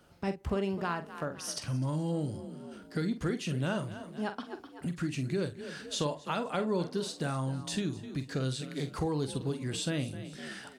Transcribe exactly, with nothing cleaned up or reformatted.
By putting God first. Come on. Girl, you preaching now. Yeah. You're preaching good. So I, I wrote this down too because it, it correlates with what you're saying.